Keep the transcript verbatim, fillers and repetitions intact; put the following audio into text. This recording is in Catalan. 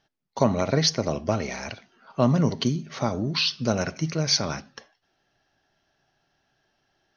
Com la resta del balear, el menorquí fa ús de l'article salat.